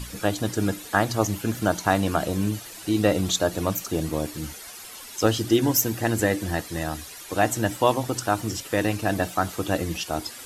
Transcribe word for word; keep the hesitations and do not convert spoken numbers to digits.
rechnete mit eintausendfünfhundert TeilnehmerInnen, die in der Innenstadt demonstrieren wollten. Solche Demos sind keine Seltenheit mehr. Bereits in der Vorwoche trafen sich Querdenker in der Frankfurter Innenstadt.